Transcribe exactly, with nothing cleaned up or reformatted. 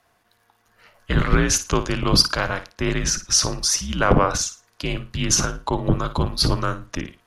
El resto de los caracteres son sílabas que empiezan con una consonante.